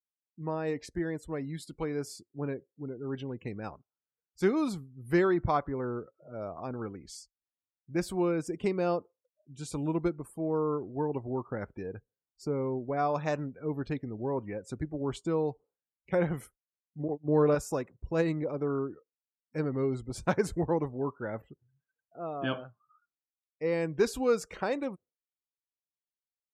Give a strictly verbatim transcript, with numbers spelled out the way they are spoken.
my experience when I used to play this when it when it originally came out. So it was very popular uh, on release. This was it came out just a little bit before World of Warcraft did. So WoW hadn't overtaken the world yet. So people were still kind of more more or less like playing other M M Os besides World of Warcraft. Uh, yep. And this was kind of